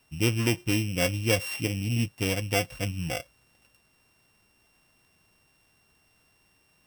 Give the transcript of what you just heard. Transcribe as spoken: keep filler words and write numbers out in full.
développer une aviation militaire d'entraînement.